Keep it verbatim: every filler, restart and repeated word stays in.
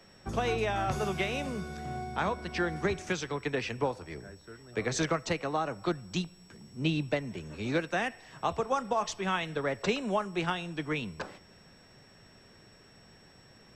Play a little game. I hope that you're in great physical condition, both of you, because it's going to take a lot of good, deep knee bending. Are you good at that? I'll put one box behind the red team, one behind the green.